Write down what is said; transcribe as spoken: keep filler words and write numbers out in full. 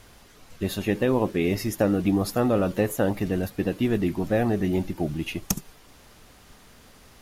Le società europee si stanno dimostrando all'altezza anche delle aspettative dei governi e degli enti pubblici.